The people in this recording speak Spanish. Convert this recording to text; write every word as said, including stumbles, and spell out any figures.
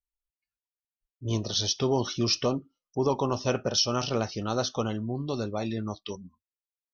Mientras estuvo en Houston, pudo conocer personas relacionadas con el mundo del baile nocturno.